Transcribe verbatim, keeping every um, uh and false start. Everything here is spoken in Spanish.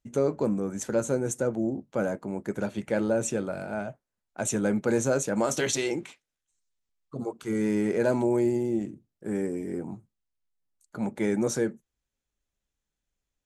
todo cuando disfrazan a esta Boo para como que traficarla hacia la, hacia la empresa, hacia Monster inc Como que era muy, eh, como que, no sé,